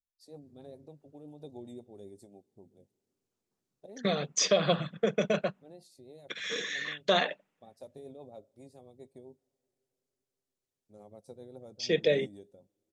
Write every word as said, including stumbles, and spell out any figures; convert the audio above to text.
সে মানে একদম পুকুরের মধ্যে গড়িয়ে পড়ে গেছে মুখ থুবড়ে, তাই না? আচ্ছা। মানে সে একটা মানে তাই। বাঁচাতে এলো, ভাগ্যিস আমাকে কেউ না বাঁচাতে গেলে হয়তো আমি সেটাই। মরেই যেতাম।